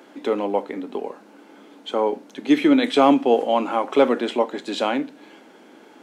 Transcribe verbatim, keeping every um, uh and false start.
eternal lock in the door. So to give you an example on how clever this lock is designed,